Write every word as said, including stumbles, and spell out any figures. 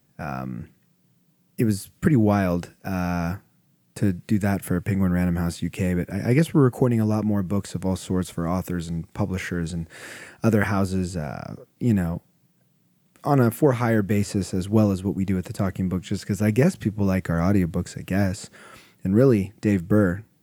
um, it was pretty wild uh, to do that for Penguin Random House U K. But I, I guess we're recording a lot more books of all sorts for authors and publishers and other houses, uh, you know, on a for hire basis, as well as what we do at the Talking Book, just because I guess people like our audiobooks, I guess. And really, Dave Burr,